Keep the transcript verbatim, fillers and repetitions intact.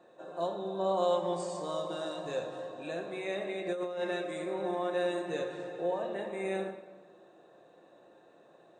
الله الصمد لم يلد ولم يولد ولم يكن